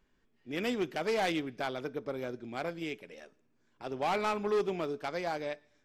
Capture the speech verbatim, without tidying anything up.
நினைவு கதையாகிவிட்டால் அதற்கு பிறகு அதுக்கு மறதியே கிடையாது. அது வாழ்நாள் முழுவதும் அது கதையாக